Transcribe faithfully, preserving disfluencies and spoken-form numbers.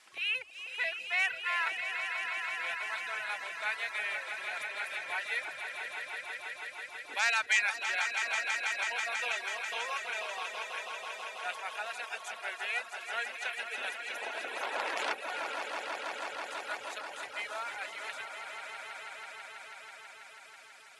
y se enferma. Estoy tomando en la montaña que en las zonas del valle vale la pena. Estamos dando todo, pero las bajadas se hacen súper bien. No hay mucha gente en las pistas. Es otra cosa positiva. Allí